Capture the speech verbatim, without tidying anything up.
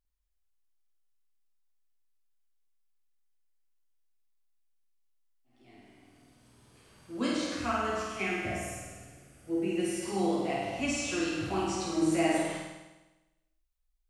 Which college campus will be the school that history points to and says,